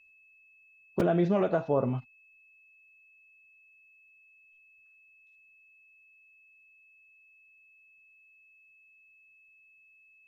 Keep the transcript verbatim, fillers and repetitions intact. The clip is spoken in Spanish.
con la misma plataforma.